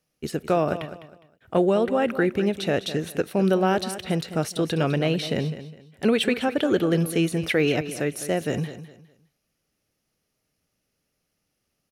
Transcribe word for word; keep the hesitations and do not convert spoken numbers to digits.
of God, a worldwide grouping of churches that form the largest Pentecostal denomination, and which we covered a little in Season three, Episode seven.